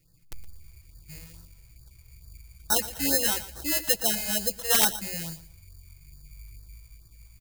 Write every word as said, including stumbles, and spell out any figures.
Афина, кто такая адекватная?